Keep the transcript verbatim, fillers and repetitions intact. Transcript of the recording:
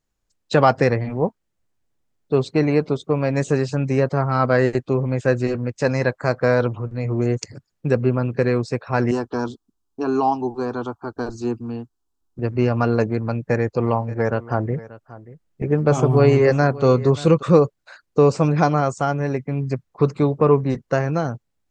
चबाते रहें वो। तो उसके लिए तो उसको मैंने सजेशन दिया था, हाँ भाई तू हमेशा जेब में चने रखा कर भुने हुए, जब भी मन करे उसे खा लिया कर। या लौंग वगैरह रखा कर जेब में, जब भी अमल लगे मन करे तो लौंग वगैरह खा ले। लेकिन बस अब वही हाँ है ना, तो दूसरों को तो समझाना आसान है, लेकिन जब खुद के ऊपर वो बीतता है ना,